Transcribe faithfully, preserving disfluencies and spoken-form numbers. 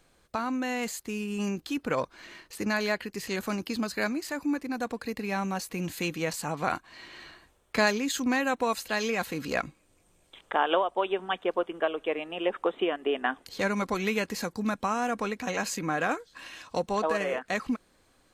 Πάμε στην Κύπρο. Στην άλλη άκρη της τηλεφωνικής μας γραμμής έχουμε την ανταποκρίτριά μας, την Φίβια Σάβα. Καλή σου μέρα από Αυστραλία, Φίβια. Καλό απόγευμα και από την καλοκαιρινή Λευκοσία, Αντίνα. Χαίρομαι πολύ γιατί σε ακούμε πάρα πολύ καλά σήμερα. Οπότε Ωραία. έχουμε...